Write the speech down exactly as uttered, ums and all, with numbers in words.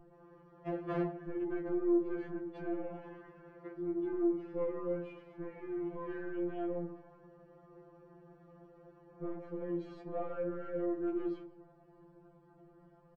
Hopefully slide right over this